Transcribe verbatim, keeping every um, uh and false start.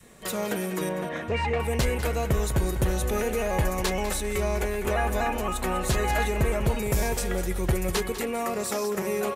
No si a venir cada dos por tres peleábamos y arreglábamos con sex. Ayer me llamó mi ex y me dijo que el novio que tiene ahora es aburrido.